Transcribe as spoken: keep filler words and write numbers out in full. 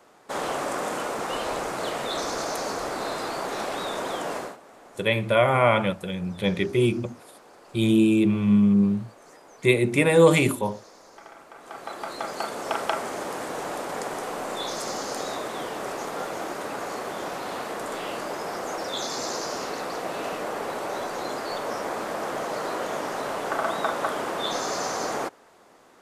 Treinta años, treinta, treinta y pico. Y mm, ti- tiene dos hijos.